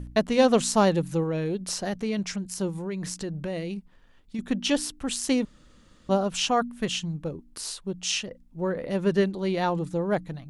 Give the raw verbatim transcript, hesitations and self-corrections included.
At the other side of the roads, at the entrance of Ringstead Bay, you could just perceive of shark fishing boats, which were evidently out of the reckoning.